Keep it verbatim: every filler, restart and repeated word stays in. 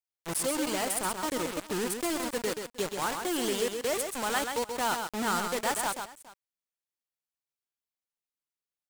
சோடில சாப்பாடு ரொம்ப டேஸ்டா இருந்தது. என் வாழ்க்கையிலேயே பெஸ்ட் மலாய் கோப்தா நான் அங்கதான் சாப்பிட்டேன்.